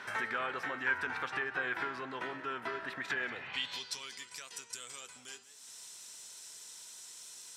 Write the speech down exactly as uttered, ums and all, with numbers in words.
Egal, dass man die Hälfte nicht versteht, ey, für so eine Runde würd ich mich schämen. Beat, wo toll gecuttet, der hört mit.